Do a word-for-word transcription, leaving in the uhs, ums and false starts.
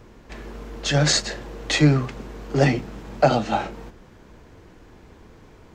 Just too late, Alva.